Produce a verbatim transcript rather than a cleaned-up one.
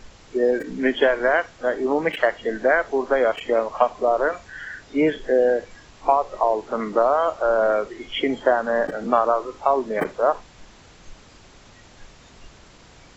e, mücərrəd və ümumi şəkildə burada yaşayan xalqların bir e, ad altında e, kimsəni narazı salmayacaq